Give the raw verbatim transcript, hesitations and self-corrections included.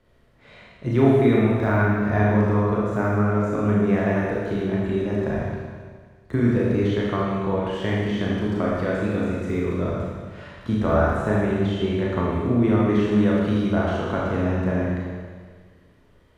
Egy jó film után elgondolkodtál már azon, hogy milyen lehet a kémek élete? Küldetések, amikor senki sem tudhatja az igazi célodat. Kitalált személyiségek, amik újabb és újabb kihívásokat jelentenek.